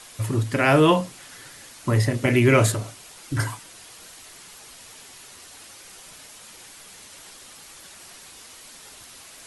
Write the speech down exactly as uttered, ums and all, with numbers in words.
frustrado puede ser peligroso.